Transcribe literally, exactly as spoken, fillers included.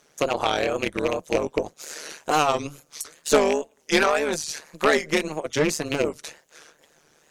It's in Ohio, and we grew up local. Um, so, you know, it was great getting, Jason moved.